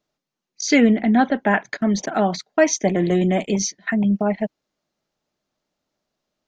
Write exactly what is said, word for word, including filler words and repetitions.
Soon another bat comes to ask why Stellaluna is hanging by her.